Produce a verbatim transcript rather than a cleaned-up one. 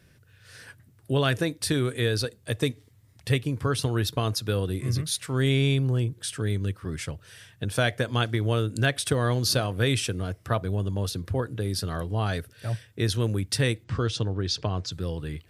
Well, I think, too, is I think taking personal responsibility mm-hmm. is extremely, extremely crucial. In fact, that might be one of the, next to our own salvation, probably one of the most important days in our life yeah. is when we take personal responsibility